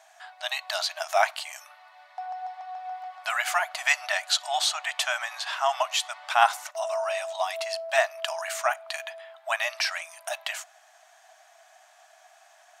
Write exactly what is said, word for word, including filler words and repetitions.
than it does in a vacuum. The refractive index also determines how much the path of a ray of light is bent or refracted when entering a different